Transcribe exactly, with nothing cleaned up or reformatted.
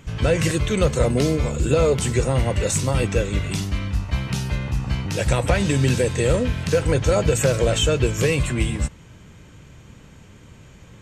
Malgré tout notre amour, l'heure du grand remplacement est arrivée. La campagne deux mille vingt et un permettra de faire l'achat de vingt cuivres